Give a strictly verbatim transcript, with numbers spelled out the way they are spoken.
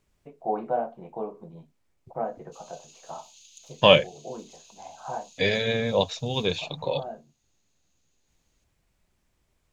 結構茨城にゴルフに来られてる方たちが結構はい。多いですね。はい。ええ、あ、そうでしたか。はい。